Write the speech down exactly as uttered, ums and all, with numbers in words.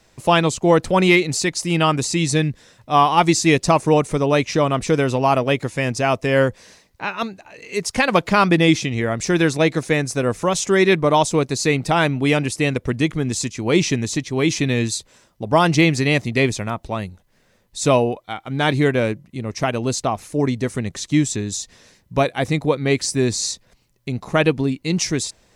final score, twenty-eight and sixteen on the season. Uh, obviously a tough road for the Lake Show, and I'm sure there's a lot of Laker fans out there. I'm, it's kind of a combination here. I'm sure there's Laker fans that are frustrated, but also at the same time, we understand the predicament, the situation. The situation is LeBron James and Anthony Davis are not playing. So I'm not here to, you know, try to list off forty different excuses, but I think what makes this incredibly interesting